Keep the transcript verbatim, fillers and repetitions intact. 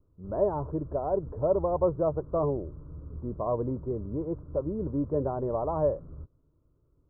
میں آخرکار گھر واپس جا سکتا ہوں۔ دیپاولی کے لیے ایک طویل ویکینڈ آنے والا ہے۔